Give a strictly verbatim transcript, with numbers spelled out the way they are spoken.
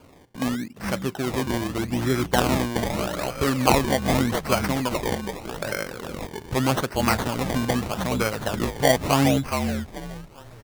ça peut causer des, des, des irritants, on peut mal comprendre une situation, donc euh, pour moi cette formation-là c'est une bonne façon de, de comprendre